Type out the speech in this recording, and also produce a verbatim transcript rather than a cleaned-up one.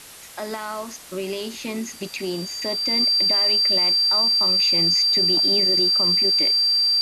Allows relations between certain Dirichlet L functions to be easily computed.